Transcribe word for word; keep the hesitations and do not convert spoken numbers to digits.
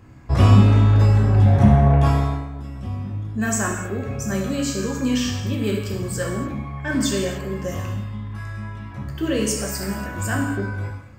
Na zamku znajduje się również niewielkie Muzeum Andrzeja Kuldera. Który jest pasjonatem zamku,